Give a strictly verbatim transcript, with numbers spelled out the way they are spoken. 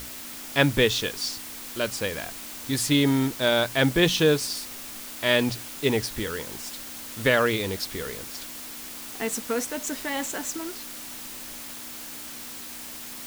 ambitious. Let's say that. You seem uh, ambitious and inexperienced. Very inexperienced. I suppose that's a fair assessment.